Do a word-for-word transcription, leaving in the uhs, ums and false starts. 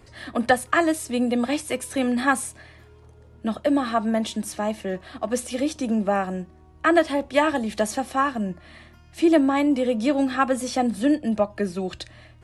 Und das alles wegen dem rechtsextremen Hass. Noch immer haben Menschen Zweifel, ob es die Richtigen waren. Anderthalb Jahre lief das Verfahren. Viele meinen, die Regierung habe sich einen Sündenbock gesucht.